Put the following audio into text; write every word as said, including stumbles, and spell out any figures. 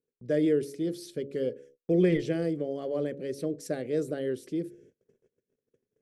d'Ayerscliff. Ça fait que pour les gens, ils vont avoir l'impression que ça reste dans Ayerscliff.